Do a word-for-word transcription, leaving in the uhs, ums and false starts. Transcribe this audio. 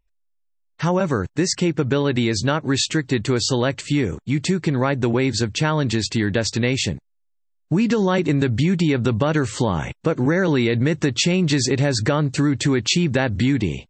However, this capability is not restricted to a select few, you too can ride the waves of challenges to your destination. We delight in the beauty of the butterfly, but rarely admit the changes it has gone through to achieve that beauty.